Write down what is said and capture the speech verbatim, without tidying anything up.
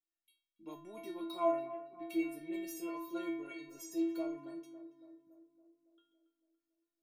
Babu Divakaran became the Minister of Labour in the state government.